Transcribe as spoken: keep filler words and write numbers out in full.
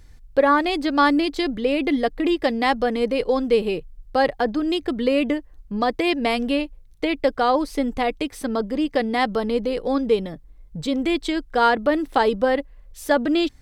पराने जमाने च ब्लेड लकड़ी कन्नै बने दे होंदे हे पर अधुनिक ब्लेड मते मैंह्‌गे ते टकाऊ सिंथेटिक समग्गरी कन्नै बने दे होंदे न जिं'दे च कार्बन फाइबर सभनें